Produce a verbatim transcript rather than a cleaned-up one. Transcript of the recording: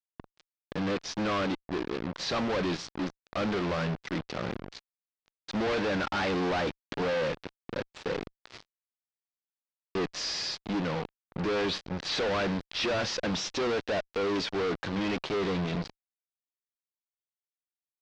And it's not, somewhat is, is underlined three times. It's more than I like bread, let's say. It's, you know, there's, so I'm just, I'm still at that phase where communicating and